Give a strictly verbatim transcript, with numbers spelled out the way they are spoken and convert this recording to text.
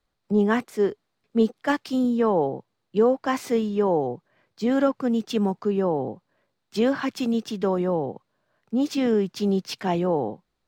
にがつみっか金曜、ようか水曜、じゅうろくにち木曜、じゅうはちにち土曜、にじゅういちにち火曜。